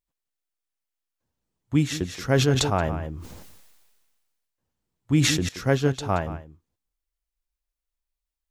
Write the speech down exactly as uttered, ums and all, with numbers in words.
We should treasure time. We should treasure time.